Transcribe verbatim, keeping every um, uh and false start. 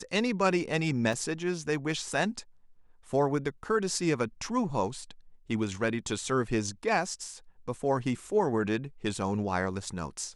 To anybody any messages they wish sent? For with the courtesy of a true host, he was ready to serve his guests before he forwarded his own wireless notes.